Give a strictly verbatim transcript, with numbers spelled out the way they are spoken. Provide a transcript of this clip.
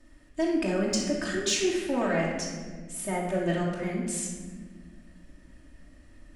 "Then go into the country for it," said the little prince.